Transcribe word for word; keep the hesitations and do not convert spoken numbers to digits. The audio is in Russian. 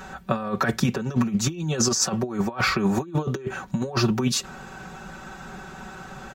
э, какие-то наблюдения за собой, ваши выводы, может быть,